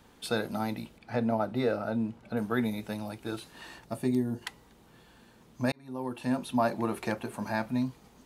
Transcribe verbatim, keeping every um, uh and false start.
set at ninety. I had no idea. I didn't, I didn't breed anything like this. I figure maybe lower temps might would have kept it from happening.